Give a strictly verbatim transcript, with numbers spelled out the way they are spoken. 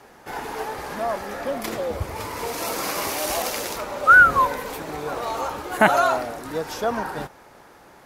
Yetişe mi?